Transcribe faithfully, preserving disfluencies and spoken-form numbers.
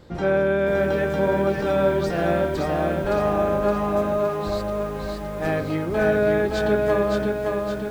Heard it for those that are lost. Have you urged upon